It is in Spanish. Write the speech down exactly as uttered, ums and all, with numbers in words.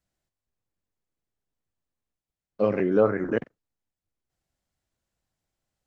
Horrible, horrible.